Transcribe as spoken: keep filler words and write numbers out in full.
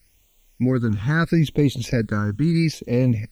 More than half of these patients had diabetes and